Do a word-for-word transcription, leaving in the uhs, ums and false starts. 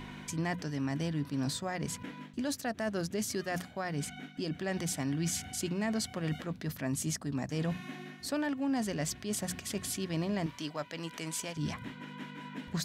asesinato de Madero y Pino Suárez, y los tratados de Ciudad Juárez y el Plan de San Luis, signados por el propio Francisco y Madero, son algunas de las piezas que se exhiben en la antigua penitenciaría.